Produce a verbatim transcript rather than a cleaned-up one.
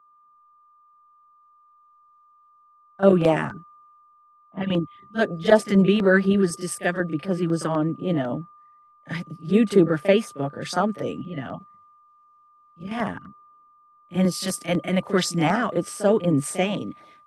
Oh, yeah. I mean, look, Justin Bieber, he was discovered because he was on, you know, YouTube or Facebook or something, you know? Yeah. And it's just and and of course, now it's so insane